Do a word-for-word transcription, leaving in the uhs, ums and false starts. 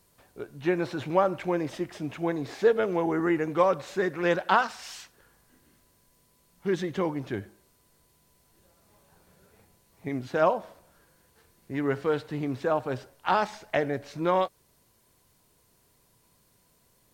Genesis one, twenty-six and twenty-seven, where we read, and God said, let us, who's he talking to? Himself. He refers to himself as us, and it's not